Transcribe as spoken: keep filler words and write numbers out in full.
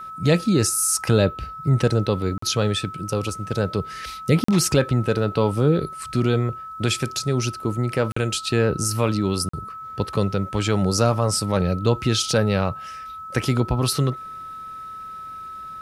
Jaki jest sklep internetowy? Trzymajmy się cały czas internetu. Jaki był sklep internetowy, w którym doświadczenie użytkownika wręcz cię zwaliło z nóg pod kątem poziomu zaawansowania, dopieszczenia, takiego po prostu no,